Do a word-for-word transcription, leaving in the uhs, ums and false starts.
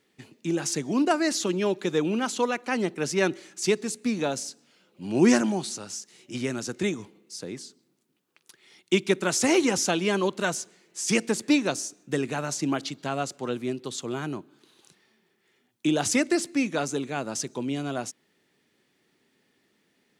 Y la segunda vez soñó que de una sola caña crecían siete espigas muy hermosas y llenas de trigo. Seis. Y que tras ellas salían otras siete espigas delgadas y marchitadas por el viento solano. Y las siete espigas delgadas se comían a las